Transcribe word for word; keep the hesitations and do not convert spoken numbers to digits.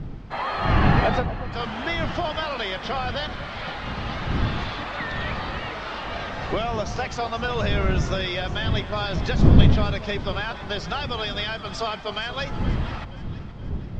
That's a, it's a mere formality, a try then. Well, the stacks on the middle here as the uh, Manly players desperately try to keep them out. There's nobody on the open side for Manly.